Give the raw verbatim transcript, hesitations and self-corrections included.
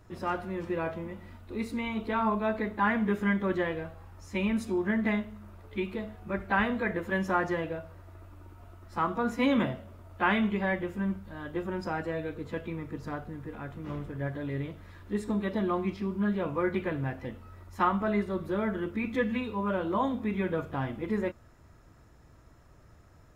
सातवीं और फिर आठवीं में, तो इसमें क्या होगा कि टाइम डिफरेंट हो जाएगा। सेम स्टूडेंट हैं, ठीक है, बट टाइम का डिफरेंस आ जाएगा। सैंपल सेम है, टाइम जो है डिफरेंट डिफरेंस आ जाएगा कि छठी में फिर सातवीं में फिर आठवीं में उनसे डाटा ले रहे हैं। तो इसको हम कहते हैं लॉन्गिट्यूडनल या vertical method. Sample is observed repeatedly over a long period of time. It is